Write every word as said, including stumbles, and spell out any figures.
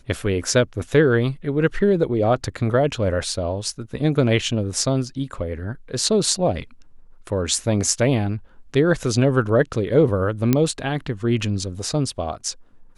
If we accept the theory, it would appear that we ought to congratulate ourselves that the inclination of the sun's equator is so slight, for as things stand, the Earth is never directly over the most active regions of the sunspots.